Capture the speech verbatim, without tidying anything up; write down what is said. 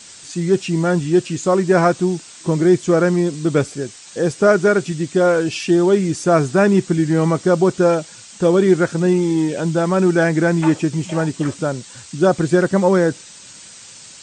سی و یەکی مانگی یەکی ساڵی داهاتوو کۆنگرەی چوارەمی ببەسترێت. ئێستا جارێکی دیکە شێوەی سازدانی پلیلیۆمەکە بۆتە تەوەری ڕخنەی ئەندامان و لایەنگرانی یەکێتی نیشتیمانی کوردستان. جا پرسیارەکەم ئەوەیە